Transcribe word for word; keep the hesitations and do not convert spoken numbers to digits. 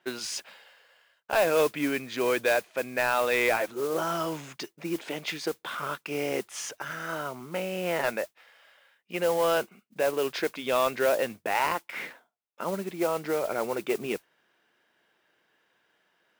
I hope you enjoyed that finale. I've loved The Adventures of Pockets. Oh, man. You know what? That little trip to Yondra and back. I want to go to Yondra, and I want to get me a